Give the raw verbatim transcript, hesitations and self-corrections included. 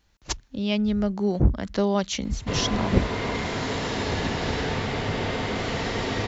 я не могу это очень смешно